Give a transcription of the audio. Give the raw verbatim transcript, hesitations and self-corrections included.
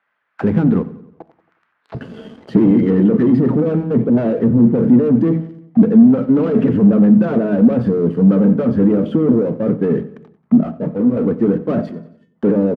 Alejandro. Sí, eh, lo que dice Juan está, es muy pertinente. No, no hay que fundamentar, además, eh, fundamental sería absurdo, aparte, hasta por una cuestión de espacio. Pero